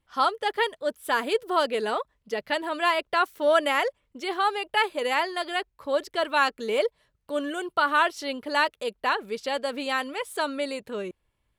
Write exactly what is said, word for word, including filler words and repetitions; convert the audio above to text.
हम तखन उत्साहित भऽ गेलहुँ जखन हमरा एकटा फोन आयल जे हम एकटा हेरायल नगरक खोज करबाक लेल कुन लुन पहाड़ शृंखलाक एकटा विशद अभियानमे सम्मिलित होइ।